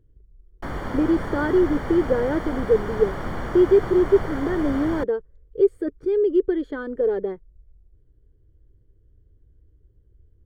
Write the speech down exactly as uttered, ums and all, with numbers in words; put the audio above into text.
मेरी सारी रुट्टी जाया चली जंदी ऐ की जे फ्रिज ठंडा नेईं होआ दा। एह् सच्चैं मिगी परेशान करा दा ऐ।